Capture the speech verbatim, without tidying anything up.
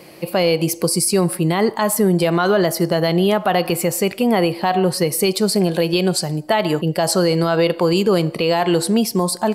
La jefa de disposición final hace un llamado a la ciudadanía para que se acerquen a dejar los desechos en el relleno sanitario, en caso de no haber podido entregar los mismos al